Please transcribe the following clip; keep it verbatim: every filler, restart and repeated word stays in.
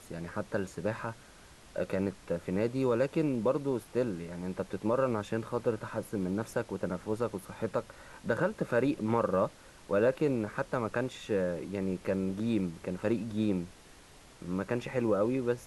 يعني حتى السباحة كانت في نادي، ولكن برضو ستيل يعني انت بتتمرن عشان خاطر تحسن من نفسك وتنفسك وصحتك. دخلت فريق مرة، ولكن حتى ما كانش يعني، كان جيم، كان فريق جيم، ما كانش حلو قوي، بس